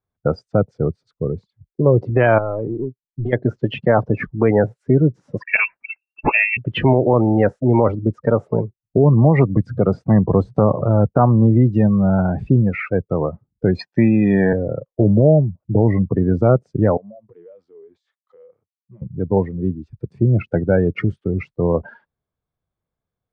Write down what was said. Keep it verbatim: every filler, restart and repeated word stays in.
ассоциация вот со скоростью. Ну, у тебя бег из точки А в точку Б не ассоциируется со скоростью. Почему он не, не может быть скоростным? Он может быть скоростным, просто э, там не виден э, финиш этого. То есть ты умом должен привязаться, я умом привязываюсь, к, ну, я должен видеть этот финиш, тогда я чувствую, что